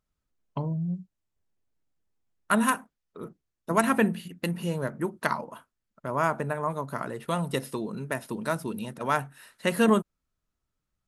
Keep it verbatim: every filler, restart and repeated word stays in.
อ๋ออันถ้าแต่ว่าถ้าเป็นเพเป็นเพลงแบบยุคเก่าอะแบบว่าเป็นนักร้องเก่าๆเลยช่วงเจ็ดศูนย์แปดศูนย์เก้าศูนย์เนี้ยแต่ว่าใช้เครื่องดน